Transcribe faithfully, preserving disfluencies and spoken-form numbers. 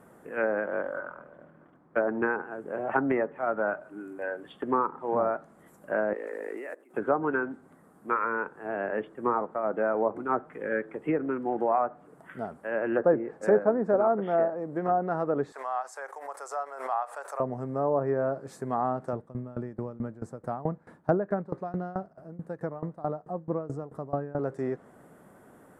فأن أهمية هذا الاجتماع هو يأتي تزامنا مع اجتماع القادة، وهناك كثير من الموضوعات. نعم. التي طيب سيد خميس، الآن بما أن هذا الاجتماع سيكون متزامن مع فترة مهمة وهي اجتماعات القمة لدول مجلس التعاون، هل لك أن تطلعنا أنت كرمت على أبرز القضايا التي